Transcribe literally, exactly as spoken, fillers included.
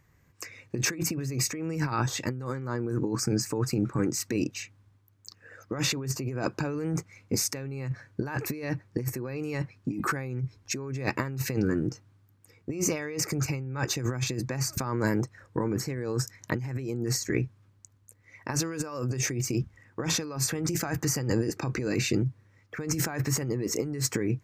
The treaty was extremely harsh and not in line with Wilson's fourteen-point speech. Russia was to give up Poland, Estonia, Latvia, Lithuania, Ukraine, Georgia, and Finland. These areas contained much of Russia's best farmland, raw materials, and heavy industry. As a result of the treaty, Russia lost twenty-five percent of its population, twenty-five percent of its industry,